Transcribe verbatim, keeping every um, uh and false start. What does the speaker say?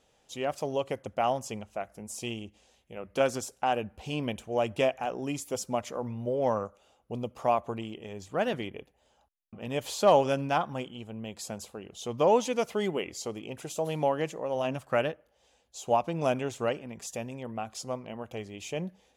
So you have to look at the balancing effect and see, you know, does this added payment, will I get at least this much or more when the property is renovated? And if so, then that might even make sense for you. So those are the three ways. So the interest-only mortgage or the line of credit, swapping lenders, right, and extending your maximum amortization.